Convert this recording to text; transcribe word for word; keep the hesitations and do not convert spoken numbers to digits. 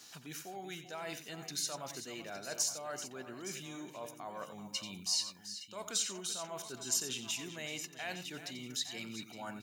Before we dive into some of the data, let's start with a review of our own teams. Talk us through some of the decisions you made and your team's Game Week one